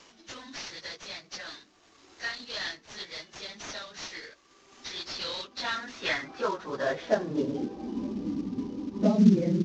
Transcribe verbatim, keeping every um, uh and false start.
忠实的见证，甘愿自人间消逝，只求彰显救主的圣名。当年